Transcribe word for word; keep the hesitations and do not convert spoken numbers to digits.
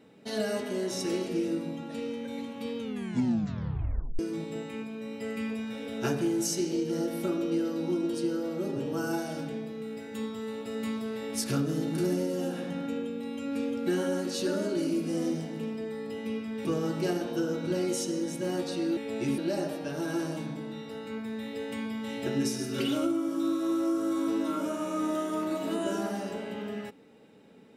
And I can save you. I can see that from your wounds you're open wide. It's coming clear, not you're leaving. Forgot the places that you, you left behind. And this is the long